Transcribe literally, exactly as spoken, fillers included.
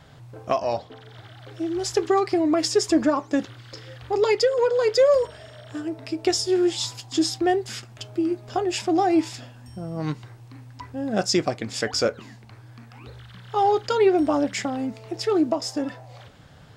Uh-oh. It must have broken when my sister dropped it. What'll I do? What'll I do? I guess it was just meant to be punished for life. Um, eh, let's see if I can fix it. Oh, don't even bother trying. It's really busted.